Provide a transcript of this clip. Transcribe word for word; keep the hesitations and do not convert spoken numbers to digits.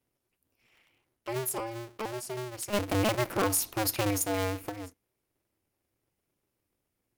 Ellison Ellison received the Navy Cross posthumously for his